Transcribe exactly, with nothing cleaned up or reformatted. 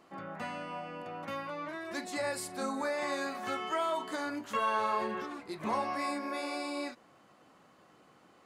The jester with the broken crown, it won't be me.